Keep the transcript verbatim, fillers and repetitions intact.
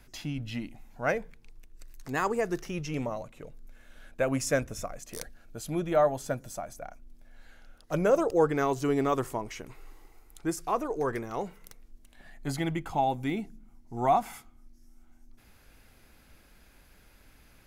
T G, right? Now we have the T G molecule that we synthesized here. The smoothie R will synthesize that. Another organelle is doing another function. This other organelle is going to be called the rough